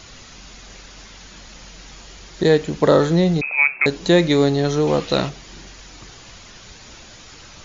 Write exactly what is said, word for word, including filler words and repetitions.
пять упражнений для оттягивания живота.